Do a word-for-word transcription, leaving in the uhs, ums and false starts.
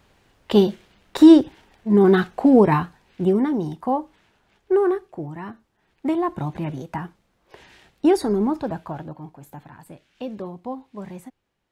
che chi non ha cura di un amico non ha cura della propria vita. Io sono molto d'accordo con questa frase e dopo vorrei sapere